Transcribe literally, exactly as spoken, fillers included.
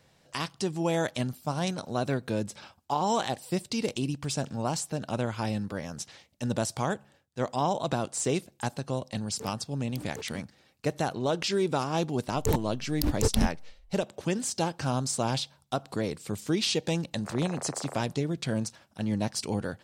activewear, and fine leather goods, all at fifty to eighty percent less than other high-end brands. And the best part? They're all about safe, ethical, and responsible manufacturing. Get that luxury vibe without the luxury price tag. Hit up quince.com slash upgrade for free shipping and three sixty-five day returns on your next order.